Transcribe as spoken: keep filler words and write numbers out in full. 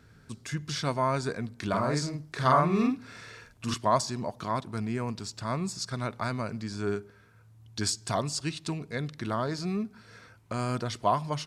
so typischerweise entgleisen kann. Du sprachst eben auch gerade über Nähe und Distanz. Es kann halt einmal in diese Distanzrichtung entgleisen. Äh, da sprachen wir schon